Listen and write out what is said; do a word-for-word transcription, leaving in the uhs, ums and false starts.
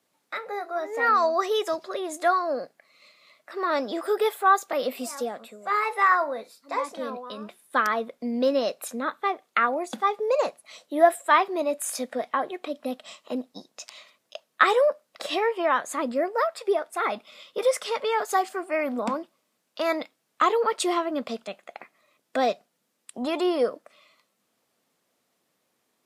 I'm gonna go outside. No, Hazel, please don't. Come on, you could get frostbite if you yeah, stay out too long. Five hours. That's not long. In five minutes, not five hours, five minutes. You have five minutes to put out your picnic and eat. I don't care if you're outside. You're allowed to be outside. You just can't be outside for very long. And I don't want you having a picnic there. But you do you.